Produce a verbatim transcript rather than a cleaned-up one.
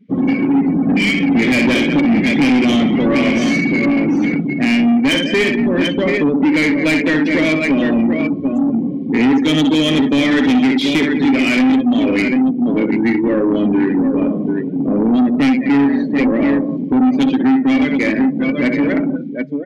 You had that coming on for us. And that's it for our truck. Hope you guys liked our truck. Um, it's going to go on a barge and get shipped to the island of Maui. For those of you who are wondering. Uh, we want to thank you for uh, putting such a great product. And that's a wrap. That's a wrap.